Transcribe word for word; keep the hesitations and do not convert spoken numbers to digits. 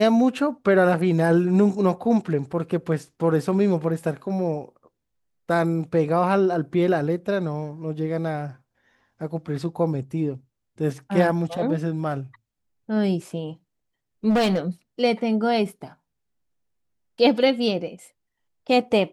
mucho, pero a la final no, no cumplen, porque pues por eso mismo, por estar como tan pegados al, al pie de la letra, no, no llegan a, a cumplir su cometido. Entonces queda muchas Ajá. veces mal. Ay, sí. Bueno, le tengo esta. ¿Qué prefieres? ¿Que te